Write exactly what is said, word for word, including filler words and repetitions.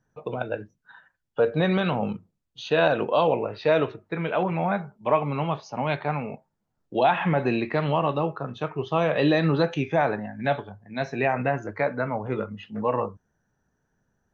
مع الألف. فاتنين منهم شالوا، اه والله شالوا في الترم الاول مواد برغم ان هم في الثانويه كانوا. واحمد اللي كان ورا ده وكان شكله صايع الا انه ذكي فعلا، يعني نبغه الناس اللي هي عندها الذكاء ده موهبه مش مجرد